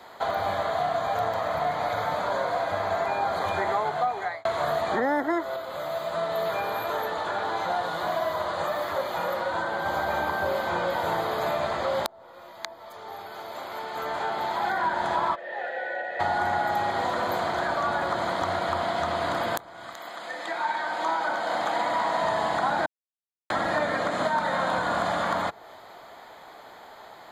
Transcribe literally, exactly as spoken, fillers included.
Big old boat, ain't it? Mm-hmm.